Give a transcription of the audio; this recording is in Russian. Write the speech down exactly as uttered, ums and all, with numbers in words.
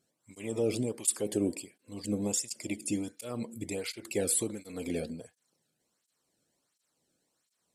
Мы не должны опускать руки, нужно вносить коррективы там, где ошибки особенно наглядны.